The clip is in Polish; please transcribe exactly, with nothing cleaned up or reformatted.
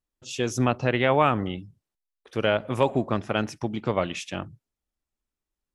się z materiałami, które wokół konferencji publikowaliście?